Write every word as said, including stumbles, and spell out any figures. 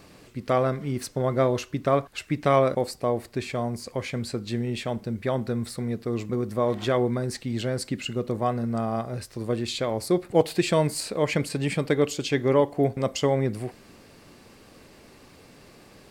szpitalem i wspomagało szpital. Szpital powstał w tysiąc osiemset dziewięćdziesiątym piątym, w sumie to już były dwa oddziały, męski i żeński, przygotowany na sto dwadzieścia osób. Od tysiąc osiemset dziewięćdziesiątego trzeciego roku, na przełomie dwóch